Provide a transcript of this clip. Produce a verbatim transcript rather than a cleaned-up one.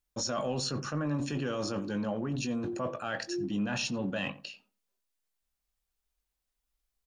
are also prominent figures of the Norwegian pop act The National Bank.